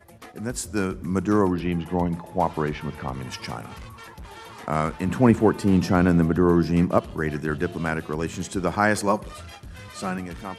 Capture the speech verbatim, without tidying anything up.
And that's the Maduro regime's growing cooperation with Communist China. Uh, in twenty fourteen, China and the Maduro regime upgraded their diplomatic relations to the highest levels, signing a comprehensive